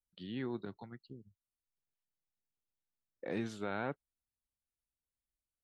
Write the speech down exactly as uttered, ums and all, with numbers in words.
Guilda, como é que é? É exato.